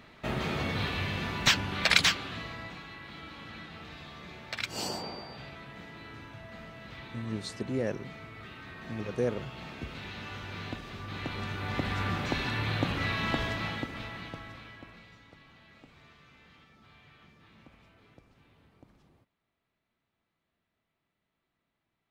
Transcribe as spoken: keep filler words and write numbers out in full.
Industrial. Inglaterra.